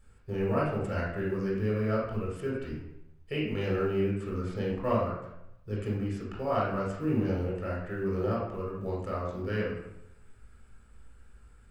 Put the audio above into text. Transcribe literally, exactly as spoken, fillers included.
In a rifle factory with a daily output of fifty, eight men are needed for the same product that can be supplied by three men in a factory with an output of one thousand daily.